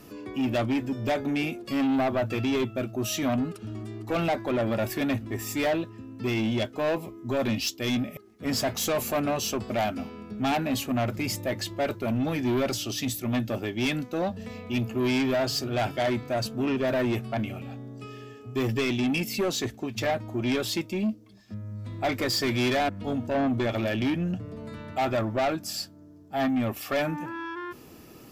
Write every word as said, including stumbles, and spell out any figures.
y David Dagmi en la batería y percusión, con la colaboración especial de Yakov Gorenstein en saxófono soprano. Mann es un artista experto en muy diversos instrumentos de viento, incluidas las gaitas búlgara y española. Desde el inicio se escucha Curiosity, al que seguirá Un pont vers la lune, Other Waltz, I'm Your Friend,